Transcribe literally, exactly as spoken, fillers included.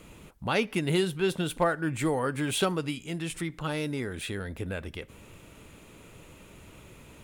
Mike and his business partner, George, are some of the industry pioneers here in Connecticut.